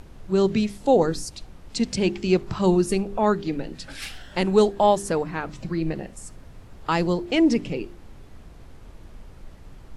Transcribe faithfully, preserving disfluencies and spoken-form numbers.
will be forced to take the opposing argument and will also have three minutes. I will indicate